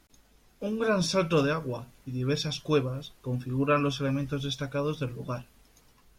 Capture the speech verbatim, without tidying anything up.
Un gran salto de agua y diversas cuevas configuran los elementos destacados del lugar.